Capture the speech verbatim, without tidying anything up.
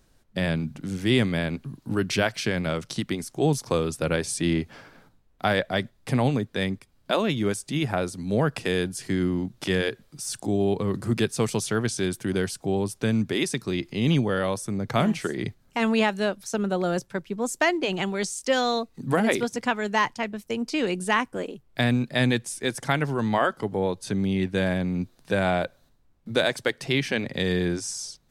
and vehement rejection of keeping schools closed that I see, I, I can only think L A U S D has more kids who get school or who get social services through their schools than basically anywhere else in the country. Yes. And we have the some of the lowest per pupil spending, and we're still right. it's supposed to cover that type of thing too. Exactly. And and it's it's kind of remarkable to me then that the expectation is